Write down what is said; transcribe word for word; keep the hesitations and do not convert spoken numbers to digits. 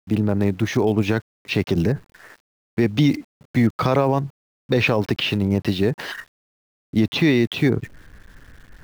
bilmem ne duşu olacak şekilde ve bir büyük karavan beş altı kişinin yeteceği yetiyor yetiyor.